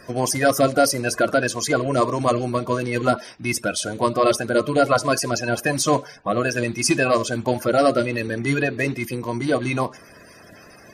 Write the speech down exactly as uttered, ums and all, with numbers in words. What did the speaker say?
Nubosidad alta, sin descartar, eso sí, alguna bruma, algún banco de niebla disperso. En cuanto a las temperaturas, las máximas en ascenso, valores de veintisiete grados en Ponferrada, también en Bembibre, veinticinco en Villablino,